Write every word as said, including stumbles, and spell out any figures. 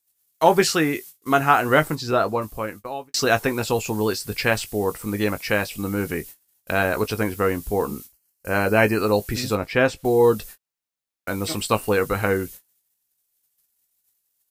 obviously Manhattan references that at one point, but obviously I think this also relates to the chessboard from the game of chess from the movie, uh, which I think is very important. Uh, the idea that they're all pieces on a chessboard, and there's some stuff later about how